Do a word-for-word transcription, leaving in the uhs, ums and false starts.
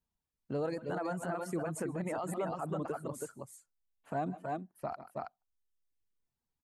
لدرجه ان انا بنسى نفسي وبنسى الدنيا اصلا لحد ما تخلص. فاهم فاهم ف... ف...